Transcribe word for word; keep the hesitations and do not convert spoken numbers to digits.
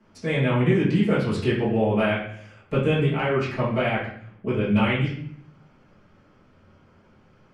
stand. Now, we knew the defense was capable of that, but then the Irish come back with a ninety